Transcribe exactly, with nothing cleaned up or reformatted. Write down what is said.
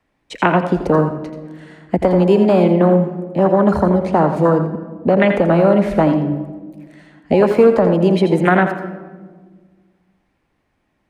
שאר הכיתות. התלמידים נהנו, הראו נכונות לעבוד, באמת הם היו נפלאים. היו אפילו תלמידים שבזמן